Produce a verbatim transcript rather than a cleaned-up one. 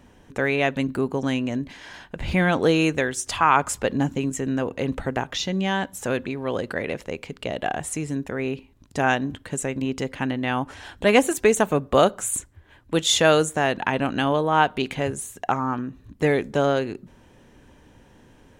Three, I've been Googling, and apparently there's talks, but nothing's in the in production yet. So it'd be really great if they could get uh, season three done, because I need to kind of know. But I guess it's based off of books, which shows that I don't know a lot, because um, they're the